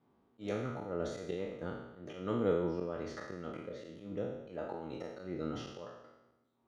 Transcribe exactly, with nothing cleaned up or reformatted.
Hi ha una correlació directa entre el nombre d'usuaris que té una aplicació lliure i la comunitat que li dóna suport.